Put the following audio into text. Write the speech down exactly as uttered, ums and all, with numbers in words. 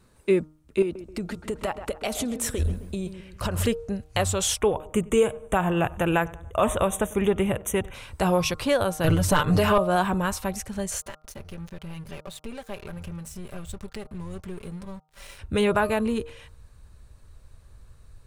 Øh, øh, det, der, der asymmetrien i konflikten er så stor. Det er det, der har der lagt, også os, der følger det her tæt, der har jo chokeret os alle sammen. Det har jo været, at Hamas faktisk har været i stand til at gennemføre det her angreb, og spillereglerne, kan man sige, er jo så på den måde blevet ændret. Men jeg vil bare gerne lige